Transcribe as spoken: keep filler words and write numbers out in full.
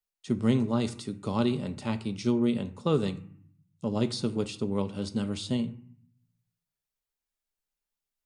to bring life to gaudy and tacky jewelry and clothing, the likes of which the world has never seen.